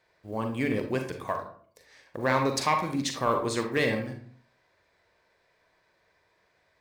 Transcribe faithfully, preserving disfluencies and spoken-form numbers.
one unit with the cart. Around the top of each cart was a rim